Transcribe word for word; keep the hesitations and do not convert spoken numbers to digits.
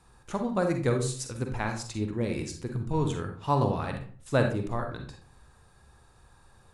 Troubled by the ghosts of the past he had raised, the composer, hollow-eyed, fled the apartment.